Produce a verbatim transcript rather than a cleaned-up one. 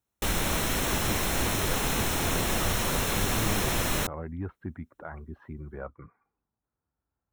Kavaliersdelikt angesehen werden.